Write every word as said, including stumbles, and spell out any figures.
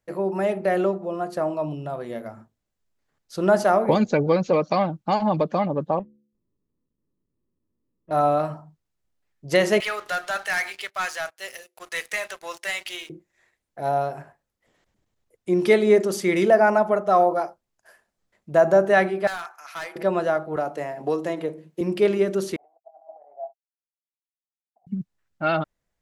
देखो, मैं एक डायलॉग बोलना चाहूंगा मुन्ना भैया का। सुनना चाहोगे? कौन सा कौन सा बताओ ना, हाँ हाँ बताओ ना बताओ। आ, जैसे कि वो दत्ता त्यागी के पास जाते को देखते हैं तो बोलते हैं कि आ, इनके लिए तो सीढ़ी लगाना पड़ता होगा। दादा त्यागी का हाइट का मजाक उड़ाते हैं, बोलते हैं कि इनके लिए तो सीढ़ी लगाना पड़ेगा। हाँ हाँ।